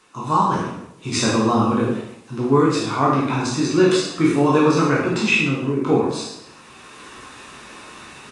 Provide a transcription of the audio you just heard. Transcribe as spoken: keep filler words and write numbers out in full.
"A volley," he said aloud, and the words had hardly passed his lips before there was a repetition of the reports.